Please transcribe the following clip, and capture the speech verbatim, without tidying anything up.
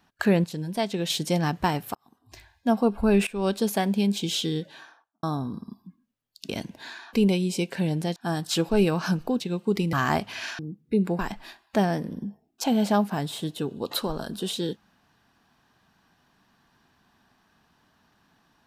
客人只能在这个时间来拜访，那会不会说这三天其实嗯定的一些客人在呃只会有很固几个固定的来、嗯、并不坏，但恰恰相反是就我错了，就是